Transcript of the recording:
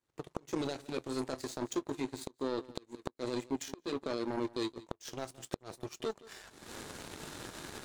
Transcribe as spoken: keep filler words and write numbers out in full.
Kończymy na chwilę prezentację samczyków. Ich jest około, tutaj pokazaliśmy trzy tylko, ale mamy tutaj około trzynaście czternaście sztuk.